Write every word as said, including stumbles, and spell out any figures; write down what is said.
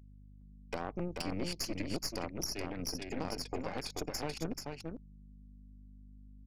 Daten, die nicht zu den Nutzdaten zählen, sind immer als Overhead zu bezeichnen.